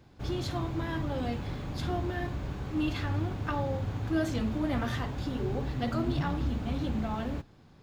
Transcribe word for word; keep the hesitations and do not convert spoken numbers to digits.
พี่ชอบมากเลยชอบมากมีทั้งเอาเกลือสีชมพูเนี่ยมาขัดผิวแล้วก็มีเอาหินเนี่ยหินร้อน